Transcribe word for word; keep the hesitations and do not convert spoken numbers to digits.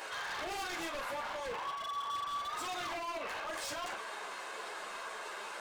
What a game of football! Donegal are champions!